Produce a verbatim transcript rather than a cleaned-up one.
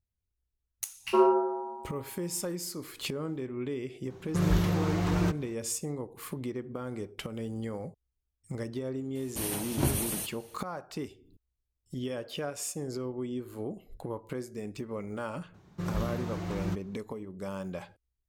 Profesa Yusuf Kironde Lule ye Pulezidenti wa Uganda eyasinga okufugira ebbanga ettono ennyo nga gyali myezi ebiri ebiri kyokka ate yakyasinze obuyivu ku bapulezidenti bonna abaali bakulembeddeko Uganda.